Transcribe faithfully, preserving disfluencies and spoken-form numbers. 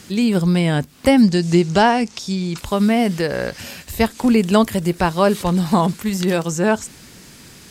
livre, mais un thème de débat qui promet de faire couler de l'encre et des paroles pendant plusieurs heures.